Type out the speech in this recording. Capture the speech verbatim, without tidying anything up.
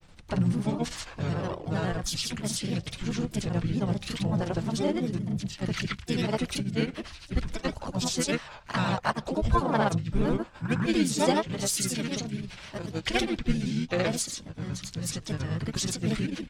À nouveau, euh, on a un petit chien classique avec toujours peut-être la pluie dans la culture, on a la femme avec l'activité, peut-être commencer à, à comprendre un petit peu le paysage de la Sicile aujourd'hui. Quel pays est cette mairie